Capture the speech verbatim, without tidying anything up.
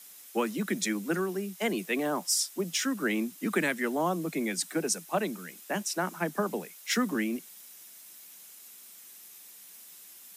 Well, you can do literally anything else. With TruGreen, you can have your lawn looking as good as a putting green. That's not hyperbole. TruGreen